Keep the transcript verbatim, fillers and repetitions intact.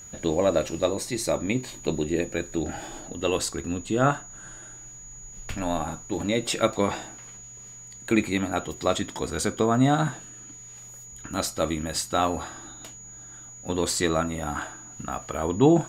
Tu ovládač udalosti Submit, to bude pre tú udalosť kliknutia. No a tu hneď ako klikneme na to tlačítko zresetovania, nastavíme stav odosielania na pravdu.